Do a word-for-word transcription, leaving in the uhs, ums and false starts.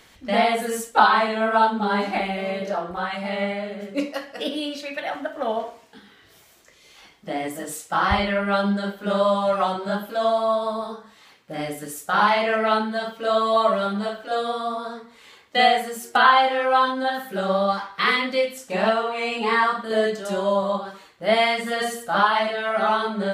There's a spider on my head, on my head. Should we put it on the floor? There's a spider on the floor, on the floor. There's a spider on the floor, on the floor. There's a spider on the floor and it's going out the door. There's a spider on the